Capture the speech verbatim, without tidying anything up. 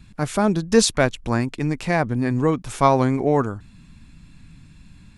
I found a dispatch blank in the cabin and wrote the following order.